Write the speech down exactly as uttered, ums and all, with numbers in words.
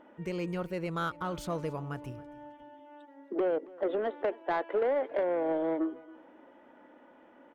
De l'enyor de demà al sol de bon matí. Bé, és un espectacle eh,